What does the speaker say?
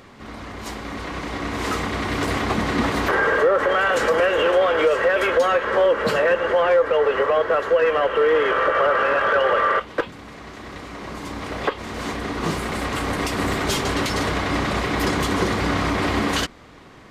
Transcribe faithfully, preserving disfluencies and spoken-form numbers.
Your command from engine one, you have heavy black smoke from the head and fire building. You're about to have flame out through eave from the end building.